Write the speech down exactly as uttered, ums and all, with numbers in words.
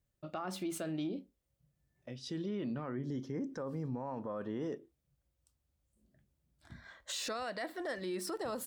a bus recently? Actually, not really. Can you tell me more about it? Sure, definitely. So there was